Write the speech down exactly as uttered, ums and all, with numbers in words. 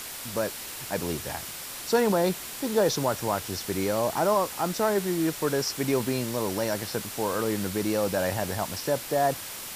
but I believe that. So anyway, thank you guys so much for watching this video. I don't, I'm sorry for, for this video being a little late. Like I said before earlier in the video that I had to help my stepdad.